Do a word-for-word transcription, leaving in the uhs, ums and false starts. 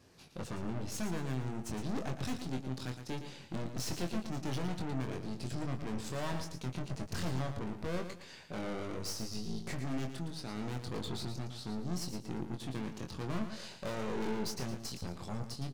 enfin les cinq dernières années de sa vie, après qu'il ait contracté, c'est quelqu'un qui n'était jamais tombé malade, il était toujours en pleine forme, c'était quelqu'un qui était très grand pour l'époque, euh, il cumulait tous à un mètre soixante-cinq soixante-dix, il était au-dessus d'un mètre quatre-vingts, euh, c'était un type, un grand type,